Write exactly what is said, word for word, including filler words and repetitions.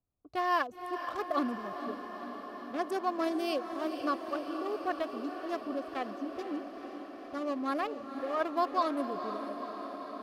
एउटा सुखद अनुभव थियो र जब मैले कलेजमा पहिलो पटक वित्तीय पुरस्कार जितेँ नि, तब मलाई गर्वको अनुभूति भयो।